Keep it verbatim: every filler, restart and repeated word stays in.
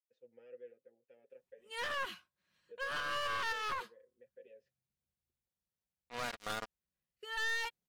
universo Marvel o te gustan otras películas. ¡Ah! Yo te ¡Ah! mi, mi experiencia. Bueno, hermano.